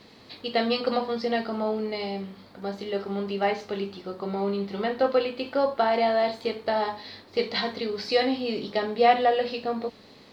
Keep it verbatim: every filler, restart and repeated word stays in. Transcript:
Y también cómo funciona como un, eh, ¿cómo decirlo? Como un device político, como un instrumento político para dar cierta, ciertas atribuciones y, y cambiar la lógica un poco.